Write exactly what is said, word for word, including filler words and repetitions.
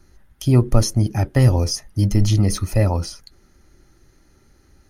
Kio post ni aperos, ni de ĝi ne suferos.